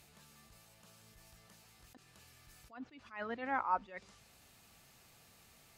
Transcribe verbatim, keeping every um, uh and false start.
Once we've highlighted our object,